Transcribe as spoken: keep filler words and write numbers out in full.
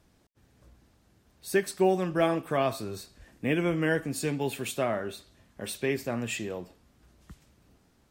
Six golden brown crosses, Native American symbols for stars, are spaced on the shield.